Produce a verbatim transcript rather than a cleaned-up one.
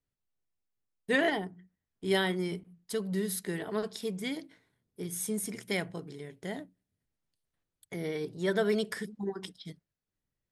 Değil mi? Yani çok düz görünüyor ama kedi e, sinsilik de yapabilirdi. E, ya da beni kırmamak için.